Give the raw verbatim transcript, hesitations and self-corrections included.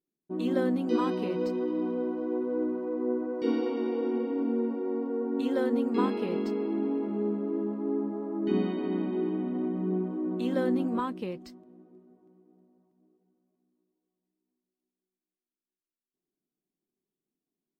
E-learning market. E-learning market. E-learning market.